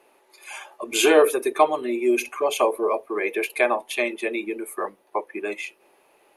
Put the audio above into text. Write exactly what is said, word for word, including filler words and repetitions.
Observe that the commonly used crossover operators cannot change any uniform population.